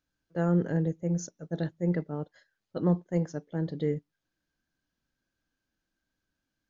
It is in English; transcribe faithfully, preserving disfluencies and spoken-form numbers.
Down only things that I think about, but not things I plan to do.